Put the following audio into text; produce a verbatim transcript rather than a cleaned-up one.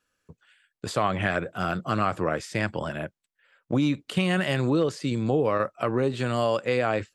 The song had an unauthorized sample in it. We can and will see more original A I